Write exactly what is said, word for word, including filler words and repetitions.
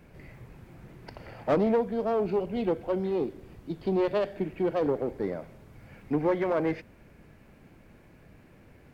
En inaugurant aujourd'hui le premier itinéraire culturel européen, nous voyons en effet